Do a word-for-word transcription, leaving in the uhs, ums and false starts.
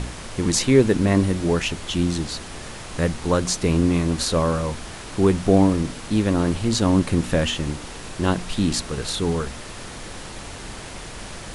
It was here that men had worshipped Jesus, that blood-stained man of sorrow, who had borne, even on his own confession, not peace but a sword.